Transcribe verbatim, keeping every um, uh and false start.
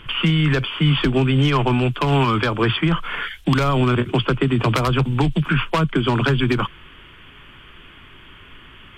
Psy, la Psy Secondini en remontant euh, vers Bressuire, où là on avait constaté des températures beaucoup plus froides que dans le reste du département.